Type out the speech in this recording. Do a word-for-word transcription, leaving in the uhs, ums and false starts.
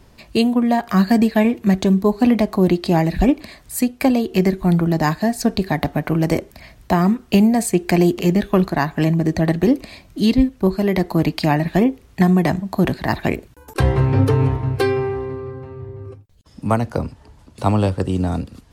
இங்குள்ள அகதிகள் மற்றும் புகலிட கோரிக்கையாளர்கள் சிக்கலை எதிர்கொண்டுள்ளதாக சுட்டிக்காட்டப்பட்டுள்ளது. தாம் என்ன சிக்கலை எதிர்கொள்கிறார்கள் என்பது தொடர்பில் இரு புகலிட கோரிக்கையாளர்கள் நம்மிடம் கூறுகிறார்கள். வணக்கம், தமிழகதி நான்